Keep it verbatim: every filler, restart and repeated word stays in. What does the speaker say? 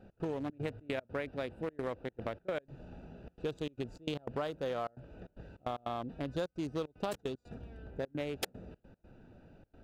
Cool, let me hit the uh, brake light for you real quick if I could, just so you can see how bright they are. Um, and just these little touches that make